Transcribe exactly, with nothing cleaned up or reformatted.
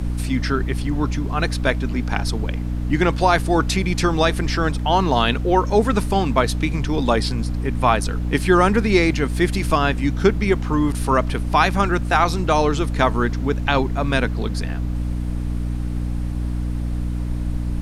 future if you were to unexpectedly pass away. You can apply for T D Term Life Insurance online or over the phone by speaking to a licensed advisor. If you're under the age of fifty-five, you could be approved for up to five hundred thousand dollars of coverage without a medical exam.